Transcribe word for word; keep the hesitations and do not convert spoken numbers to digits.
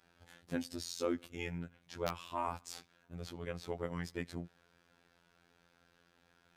tends to soak in to our heart. And that's what we're going to talk about when we speak to